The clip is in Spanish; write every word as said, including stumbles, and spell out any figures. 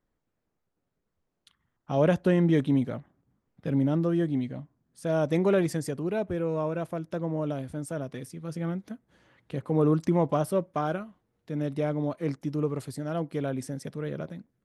Ahora estoy en bioquímica, terminando bioquímica. O sea, tengo la licenciatura, pero ahora falta como la defensa de la tesis, básicamente, que es como el último paso para tener ya como el título profesional, aunque la licenciatura ya la tengo.